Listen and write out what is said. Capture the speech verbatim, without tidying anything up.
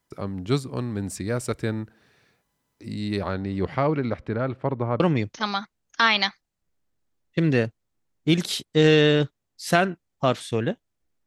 أم جزء من سياسة yani يحاول الاحتلال فرضها. Doğru muyum? Tamam. Aynen. Şimdi ilk e, sen harf söyle.